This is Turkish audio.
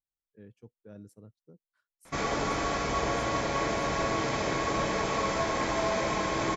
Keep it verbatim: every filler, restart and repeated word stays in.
Eee, çok değerli sanatçılar.